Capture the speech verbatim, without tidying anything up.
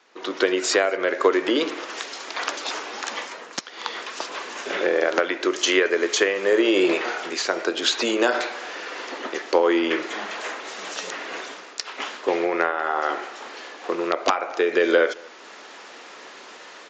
Tutta iniziare mercoledì eh, alla liturgia delle ceneri di Santa Giustina e poi con una, con una parte del